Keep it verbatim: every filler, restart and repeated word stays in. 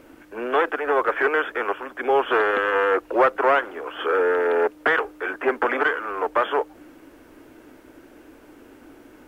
No he tenido vacaciones en los últimos eh, cuatro años, eh, pero el tiempo libre lo paso